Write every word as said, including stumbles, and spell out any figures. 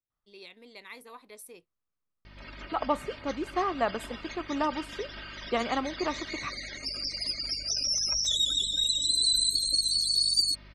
اللي يعمل لي انا عايزه واحده ست. لا بسيطة دي سهلة، بس الفكرة كلها بصي، يعني انا ممكن اشوف لك